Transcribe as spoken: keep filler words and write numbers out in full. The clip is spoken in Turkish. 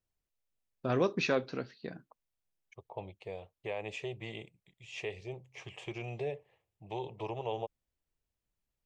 Berbatmış abi trafik ya. Çok komik ya. Yani şey bir şehrin kültüründe bu durumun olması